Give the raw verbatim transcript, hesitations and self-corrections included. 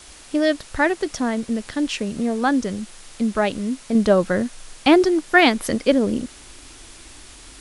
He lived part of the time in the country near London, in Brighton, in Dover, and in France and Italy.